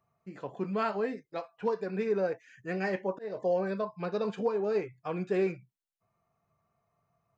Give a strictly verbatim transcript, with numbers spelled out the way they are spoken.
ขอบคุณมากเว้ยเราช่วยเต็มที่เลยยังไงโปเต้กับโฟมันก็ต้องมันก็ต้องช่วยเว้ยเอาจริงๆ